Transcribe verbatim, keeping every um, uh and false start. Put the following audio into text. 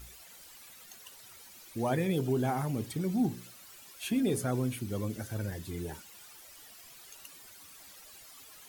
Wane ne Bola Ahmad Tinubu? Shi ne sabon shugaban ƙasar Najeriya.